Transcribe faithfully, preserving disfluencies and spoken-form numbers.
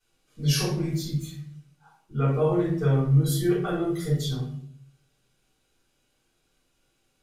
Des choix politiques. La parole est à Monsieur Alain Chrétien.